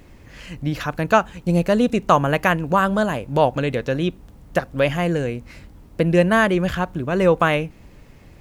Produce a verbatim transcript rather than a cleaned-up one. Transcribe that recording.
ดีครับกันก็ยังไงก็รีบติดต่อมาแล้วกันว่างเมื่อไหร่บอกมาเลยเดี๋ยวจะรีบจัดไว้ให้เลยเป็นเดือนหน้าดีไหมครับหรือว่าเร็วไป